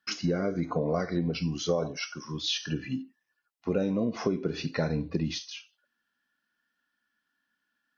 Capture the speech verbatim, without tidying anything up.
angustiado e com lágrimas nos olhos que vos escrevi, porém não foi para ficarem tristes.